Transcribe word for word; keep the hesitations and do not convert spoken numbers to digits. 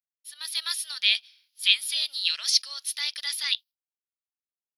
済ませますので、先生によろしくお伝えください。